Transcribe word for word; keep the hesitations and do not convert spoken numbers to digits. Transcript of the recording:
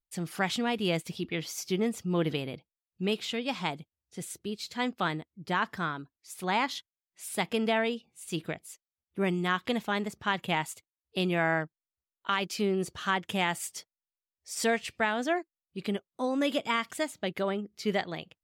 some fresh new ideas to keep your students motivated. Make sure you head to speechtimefun.com slash secondary secrets. You are not going to find this podcast in your iTunes podcast search browser. You can only get access by going to that link.